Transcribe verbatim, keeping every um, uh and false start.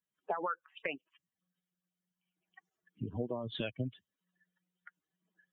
That works. Thanks. Hold on a second.